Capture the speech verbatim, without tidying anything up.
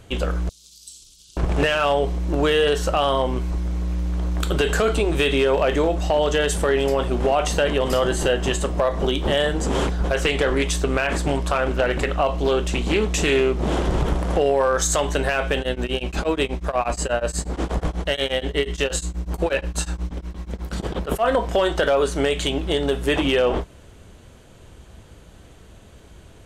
either. Now, with um, the cooking video, I do apologize for anyone who watched that. You'll notice that it just abruptly ends. I think I reached the maximum time that I can upload to YouTube, or something happened in the encoding process and it just quit. The final point that I was making in the video